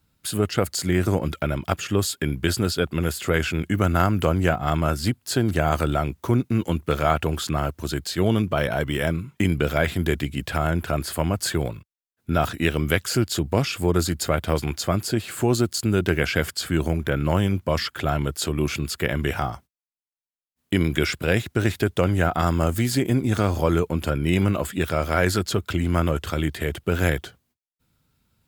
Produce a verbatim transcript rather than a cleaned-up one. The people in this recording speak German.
Betriebswirtschaftslehre und einem Abschluss in Business Administration übernahm Donja Amer siebzehn Jahre lang kunden- und beratungsnahe Positionen bei I B M in Bereichen der digitalen Transformation. Nach ihrem Wechsel zu Bosch wurde sie zweitausendzwanzig Vorsitzende der Geschäftsführung der neuen Bosch Climate Solutions GmbH. Im Gespräch berichtet Donja Amer, wie sie in ihrer Rolle Unternehmen auf ihrer Reise zur Klimaneutralität berät.